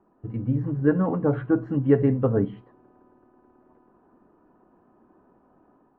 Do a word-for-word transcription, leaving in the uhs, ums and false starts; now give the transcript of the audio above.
Und in diesem Sinne unterstützen wir den Bericht.